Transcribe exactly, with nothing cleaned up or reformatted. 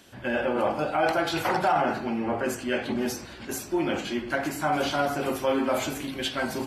Europy, ale także fundament Unii Europejskiej, jakim jest spójność, czyli takie same szanse rozwoju dla wszystkich mieszkańców